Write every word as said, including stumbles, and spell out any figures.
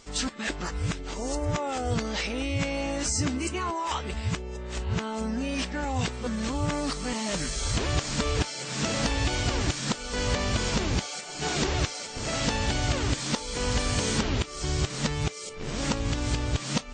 Oh, here's the dog. I'll need girl for movement.